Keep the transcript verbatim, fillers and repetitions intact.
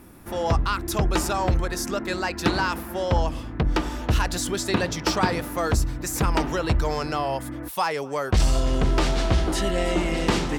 For October zone, but it's looking like July fourth. I just wish they let you try it first. This time I'm really going off fireworks. Today